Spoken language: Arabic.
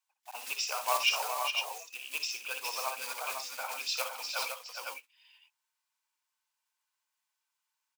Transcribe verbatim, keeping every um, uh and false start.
يعني نفسي ما بعرفش اعوم ما بعرفش اعوم نفسي بجد والله العظيم انا عايز انا نفسي اعوم قوي قوي